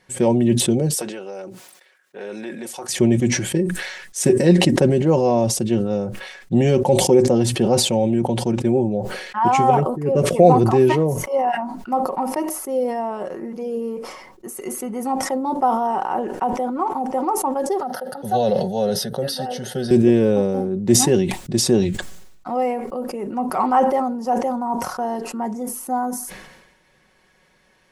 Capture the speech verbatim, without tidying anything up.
fais en milieu de semaine, c'est-à-dire euh, euh, les, les fractionnés que tu fais, c'est elle qui t'améliore à, c'est-à-dire euh, mieux contrôler ta respiration, mieux contrôler tes mouvements. Et tu vas Ah, ok, essayer ok. d'apprendre Donc en fait, déjà. c'est euh, donc en fait c'est euh, les c'est c'est des entraînements par euh, alternance, alternance, on va dire, un truc comme ça. Voilà, voilà, c'est comme si tu faisais des, euh, des Ouais. séries, des séries. Ouais, ok. Donc en alterne, j'alterne entre, euh, tu m'as dit cinq,